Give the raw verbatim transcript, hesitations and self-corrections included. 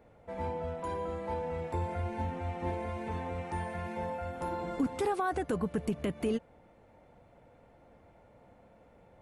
உத்தரவாத தொகுப்பு திட்டத்தில்